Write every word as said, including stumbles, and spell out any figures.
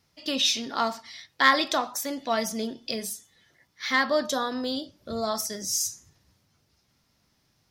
Classification of palytoxin poisoning is rhabdomyolysis.